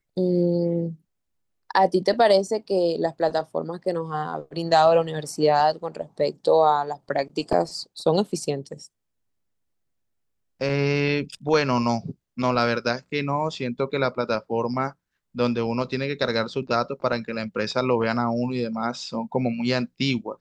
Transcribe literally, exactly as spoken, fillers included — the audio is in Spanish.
Mm, ¿A ti te parece que las plataformas que nos ha brindado la universidad con respecto a las prácticas son eficientes? Eh, bueno, no, no, la verdad es que no. Siento que la plataforma donde uno tiene que cargar sus datos para que la empresa lo vean a uno y demás son como muy antiguas.